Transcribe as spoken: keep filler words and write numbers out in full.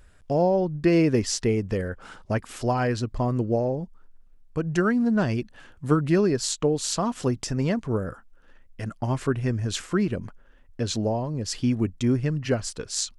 All day they stayed there, like flies upon the wall. But during the night Virgilius stole softly to the emperor, and offered him his freedom, as long as he would do him justice.